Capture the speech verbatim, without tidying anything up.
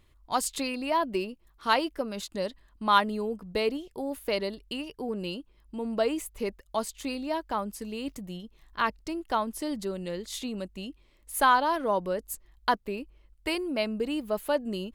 Australia ਦੇ high commissioner ਮਾਣਯੋਗ ਬੈਰੀ ਓ Farrell ਏ ਓ ਨੇ ਮੁੰਬਈ ਸਥਿਤ ਆਸਟ੍ਰੇਲੀਆ ਕੌਂਸੂਲੇਟ ਦੀ acting council general Shrimati Sarah Roberts ਅਤੇ ਤਿੰਨ ਮੈਂਬਰੀ ਵਫ਼ਦ ਨੇ